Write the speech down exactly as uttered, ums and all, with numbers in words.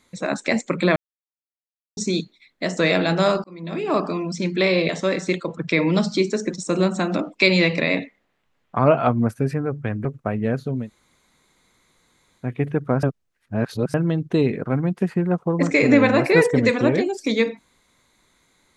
¿Sabes qué es? Porque la verdad sí estoy hablando con mi novio o con un simple aso de circo, porque unos chistes que tú estás lanzando, que ni de creer. Ahora ah, me estoy diciendo pendejo, payaso, me... ¿A qué te pasa? Eso, realmente, realmente sí es la Es forma que de que verdad crees, muestras que me de verdad quieres. piensas que yo